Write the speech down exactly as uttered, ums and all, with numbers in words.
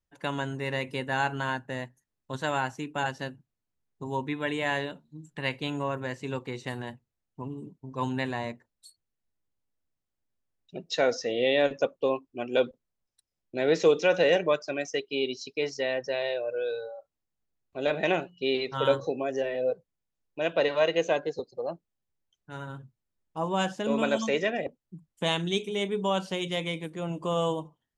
का मंदिर है, केदारनाथ है, वो सब आस ही पास है। तो वो भी बढ़िया ट्रैकिंग और वैसी लोकेशन है घूम- घूमने लायक। अच्छा सही है यार, तब तो मतलब मैं भी सोच रहा था यार बहुत समय से कि ऋषिकेश जाया जाए, और अ, मतलब है ना कि थोड़ा हाँ घूमा जाए, और मैं परिवार के साथ ही सोच रहा था। हाँ। अब वो असल तो में मतलब वो सही जगह है। फैमिली के लिए भी बहुत सही जगह है, क्योंकि उनको